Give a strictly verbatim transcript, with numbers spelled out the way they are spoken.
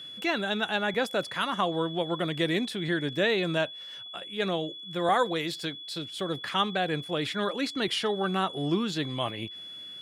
Again, and and I guess that's kind of how we're what we're going to get into here today, in that, uh, you know, there are ways to to sort of combat inflation, or at least make sure we're not losing money